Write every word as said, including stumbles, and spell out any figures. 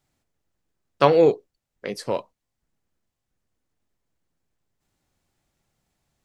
动物，没错。